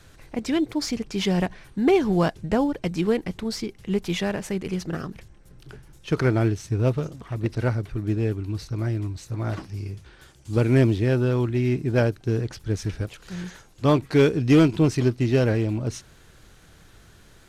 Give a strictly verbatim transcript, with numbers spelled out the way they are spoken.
الديوان التونسي للتجارة، ما هو دور الديوان التونسي للتجارة سيد إلياس بن عامر؟ شكرا على الاستضافة. حبيت أرحب في البداية بالمستمعين والمستمعات للبرنامج هذا ولإذاعة إكسبريس اف ام. دونك الديوان التونسي للتجارة هي مؤسسة